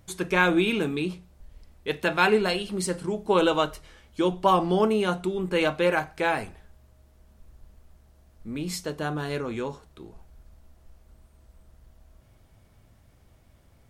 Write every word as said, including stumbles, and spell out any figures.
Musta käy ilmi, että välillä ihmiset rukoilevat jopa monia tunteja peräkkäin. Mistä tämä ero johtuu?